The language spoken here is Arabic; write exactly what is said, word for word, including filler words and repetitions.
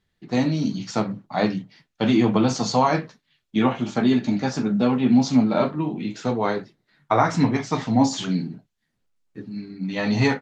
تاني يكسبه عادي. فريق يبقى لسه صاعد يروح للفريق اللي كان كاسب الدوري الموسم اللي قبله يكسبه عادي. على عكس ما بيحصل في مصر، إن إن يعني هي